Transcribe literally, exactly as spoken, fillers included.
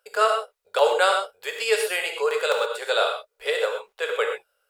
ఇక గౌణ ద్వితీయ శ్రేణి కోరికల మధ్య గల భేదం తెలుపండి.